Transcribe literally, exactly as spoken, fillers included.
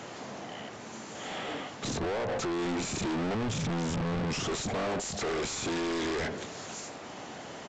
сваты седьмой сезон шестнадцатая серия